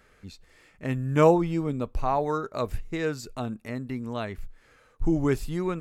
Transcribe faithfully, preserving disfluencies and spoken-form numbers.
and know you in the power of his unending life, who with you in